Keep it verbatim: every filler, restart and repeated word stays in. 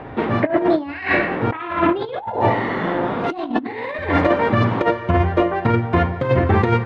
รุ่นเนี้ยแปดนิ้วเจ๋งมาก